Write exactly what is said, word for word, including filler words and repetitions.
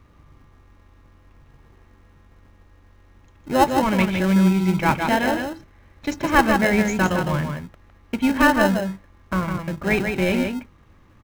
You also want to make sure when you're using drop shadows, just to have a very subtle one. If you have a, um, a great big